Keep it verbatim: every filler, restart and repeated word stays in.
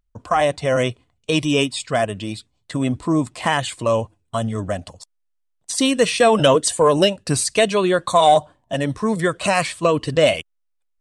proprietary eighty-eight strategies to improve cash flow on your rentals. See the show notes for a link to schedule your call and improve your cash flow today.